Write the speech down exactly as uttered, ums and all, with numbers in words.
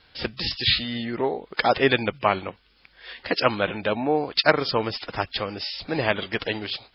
ስድስት ሺህ ዩሮ ቃጤል እንባል ነው ከጨመርን ደግሞ ጨርሰው መስጠታቸውንስ ምን ያህል እርግጠኞች